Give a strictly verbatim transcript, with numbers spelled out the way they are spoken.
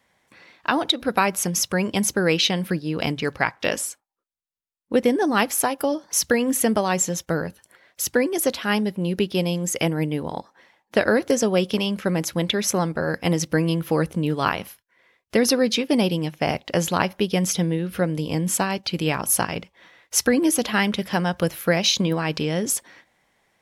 I want to provide some spring inspiration for you and your practice. Within the life cycle, spring symbolizes birth. Spring is a time of new beginnings and renewal. The earth is awakening from its winter slumber and is bringing forth new life. There's a rejuvenating effect as life begins to move from the inside to the outside. Spring is a time to come up with fresh, new ideas.